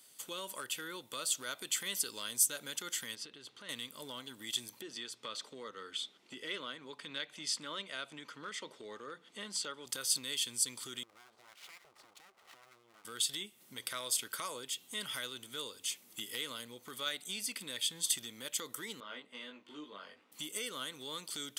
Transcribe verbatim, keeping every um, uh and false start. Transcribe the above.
twelve arterial bus rapid transit lines that Metro Transit is planning along the region's busiest bus corridors. The A-Line will connect the Snelling Avenue commercial corridor and several destinations including University, Macalester College, and Highland Village. The A-Line will provide easy connections to the Metro Green Line and Blue Line. The A-Line will include